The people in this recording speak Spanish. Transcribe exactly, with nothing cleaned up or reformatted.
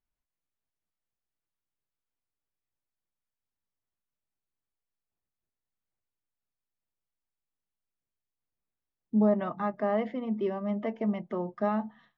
Bueno, acá definitivamente que me toca.